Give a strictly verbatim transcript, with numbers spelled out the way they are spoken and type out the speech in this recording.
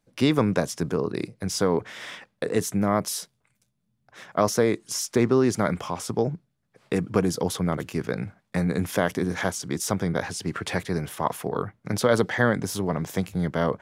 gave them that stability. And so it's not, I'll say stability is not impossible, it, but it's also not a given. And in fact, it has to be, it's something that has to be protected and fought for. And so as a parent, this is what I'm thinking about